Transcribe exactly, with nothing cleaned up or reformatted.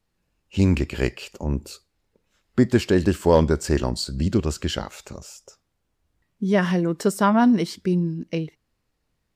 hingekriegt. Und bitte stell dich vor und erzähl uns, wie du das geschafft hast. Ja, hallo zusammen, ich bin